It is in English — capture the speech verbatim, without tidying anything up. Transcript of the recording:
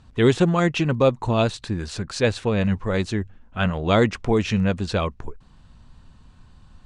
There is a margin above cost to the successful enterpriser on a large portion of his output.